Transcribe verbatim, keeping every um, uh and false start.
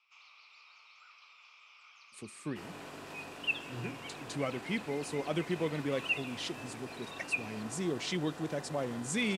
for free mm-hmm. to, to other people. So other people are going to be like, holy shit, he's worked with X, Y, and Z, or she worked with X, Y, and Z.